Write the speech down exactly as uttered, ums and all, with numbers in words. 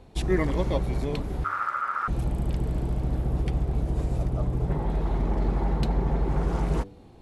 Ik speel er nog wat af, dus zo.